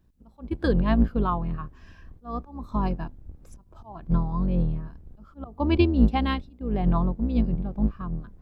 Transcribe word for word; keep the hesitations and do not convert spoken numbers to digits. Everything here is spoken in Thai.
แล้วคนที่ตื่นง่ายมันคือเราไงคะเราก็ต้องมาคอยแบบซัปพอร์ตน้องอะไรอย่างเงี้ยแล้วคือเราก็ไม่ได้มีแค่หน้าที่ดูแลน้องเราก็มีอย่างอื่นที่เราต้องทำอะ